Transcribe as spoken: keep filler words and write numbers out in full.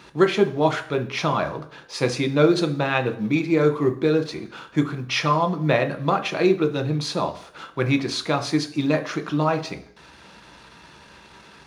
Richard Washburn-Child says he knows a man of mediocre ability who can charm men much abler than himself when he discusses electric lighting.